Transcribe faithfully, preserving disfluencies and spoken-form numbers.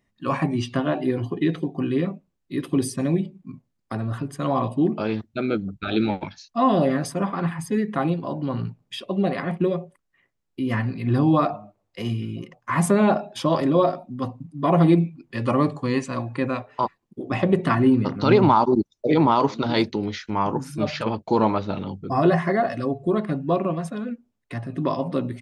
الواحد يشتغل، يدخل, يدخل كلية، يدخل الثانوي. بعد ما دخلت ثانوي على طول، اه يهتم بتعليمه احسن. اه يعني الصراحة أنا حسيت التعليم أضمن، مش أضمن يعني، عارف اللي هو، يعني اللي هو إيه، حاسس إن أنا شا اللي هو بط- بعرف أجيب درجات كويسة وكده، اه وبحب التعليم يعني طريق عموما. معروف، طريق معروف نهايته، مش معروف، مش بالظبط. شبه الكورة مثلا او كده. وهقول لك حاجة، لو الكورة كانت بره مثلا كانت هتبقى أفضل